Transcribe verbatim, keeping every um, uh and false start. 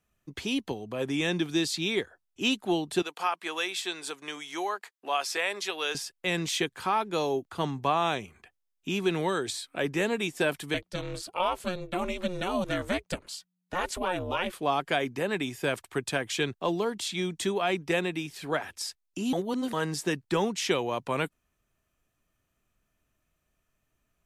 people by the end of this year, equal to the populations of New York, Los Angeles, and Chicago combined. Even worse, identity theft victims often don't even know they're victims. That's why LifeLock Identity Theft Protection alerts you to identity threats, even the ones that don't show up on a